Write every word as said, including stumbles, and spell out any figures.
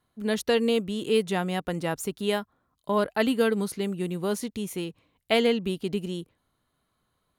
نشتر نے بی اے جامعہ پنجاب سے کیا اور علی گڑھ مسلم یونیورسٹی سے ایل ایل بی کی ڈگری